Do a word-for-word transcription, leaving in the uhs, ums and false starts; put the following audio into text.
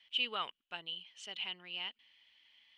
"She won't, Bunny," said Henriette.